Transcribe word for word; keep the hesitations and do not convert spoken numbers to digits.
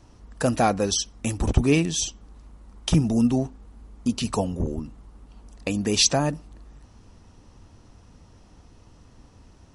cantadas em português, Kimbundu e Kikongo. Ainda está